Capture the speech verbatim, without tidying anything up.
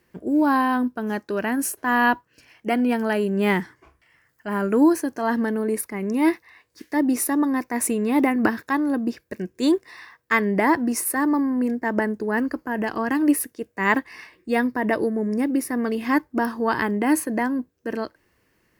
uang, pengaturan staf, dan yang lainnya. Lalu setelah menuliskannya, kita bisa mengatasinya dan bahkan lebih penting, Anda bisa meminta bantuan kepada orang di sekitar yang pada umumnya bisa melihat bahwa Anda sedang ber-